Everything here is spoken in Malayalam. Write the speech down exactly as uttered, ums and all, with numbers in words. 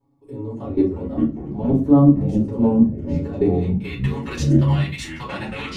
എന്നും അറിയപ്പെടുന്ന മോഫ്ലാം നക്ഷത്രവും കാലങ്ങളിലെ ഏറ്റവും പ്രശസ്തമായ വിശുദ്ധ വനങ്ങൾ